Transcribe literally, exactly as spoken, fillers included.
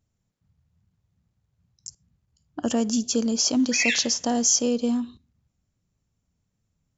родители семьдесят шестая серия